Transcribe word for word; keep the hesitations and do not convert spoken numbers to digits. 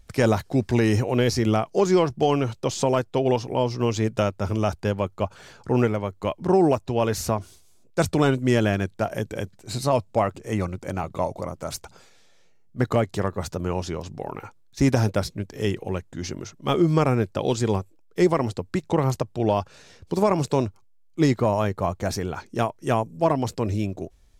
hetkellä kupli on esillä. Ozzy Osbourne tuossa laittoi ulos lausunnon siitä, että hän lähtee vaikka runnille vaikka rullatuolissa. Tästä tulee nyt mieleen, että, että, että se South Park ei ole nyt enää kaukana tästä. Me kaikki rakastamme Ozzy Osbournea. Siitähän tässä nyt ei ole kysymys. Mä ymmärrän, että Ozzylla ei varmasti ole pikkurahasta pulaa, mutta varmasti on liikaa aikaa käsillä ja, ja varmasti on hinku